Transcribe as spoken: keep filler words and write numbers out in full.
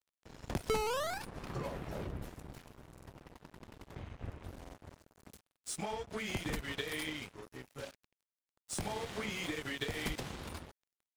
Smoke weed every day. Smoke weed every day.